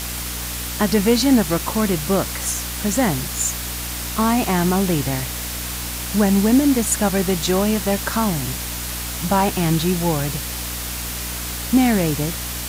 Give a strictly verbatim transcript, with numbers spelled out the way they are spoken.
A division of Recorded Books presents I Am a Leader. When Women Discover the Joy of Their Calling by Angie Ward. Narrated